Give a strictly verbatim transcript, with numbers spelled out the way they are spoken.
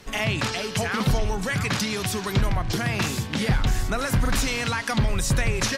Hey, hoping for a record deal to ignore my pain. Yeah, now let's pretend like I'm on the stage.